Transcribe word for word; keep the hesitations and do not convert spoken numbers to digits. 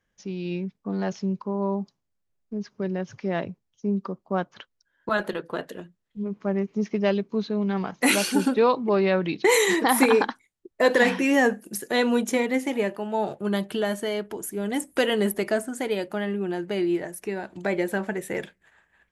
Sí, con las cinco escuelas que hay, cinco, cuatro. Cuatro, cuatro. Me parece es que ya le puse una más, la que yo voy a abrir. Sí. Otra actividad eh, muy chévere sería como una clase de pociones, pero en este caso sería con algunas bebidas que va- vayas a ofrecer.